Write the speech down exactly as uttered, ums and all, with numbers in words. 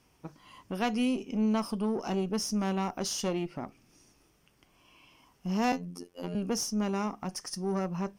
غادي ناخدو البسملة الشريفة. هاد البسملة غتكتبوها بهاد